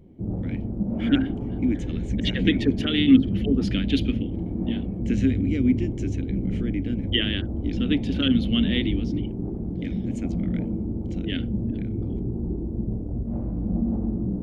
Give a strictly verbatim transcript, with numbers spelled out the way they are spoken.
Right. He would tell us exactly. I think Tertullian was before this guy, just before. Yeah. Tertullian, yeah, we did Tertullian. We've already done it. Yeah, yeah. yeah. So I think Tertullian was one eighty, wasn't he? Yeah, that sounds about right. So, yeah. yeah.